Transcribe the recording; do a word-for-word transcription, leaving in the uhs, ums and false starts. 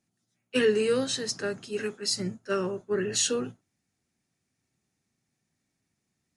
El dios está aquí representado por el sol.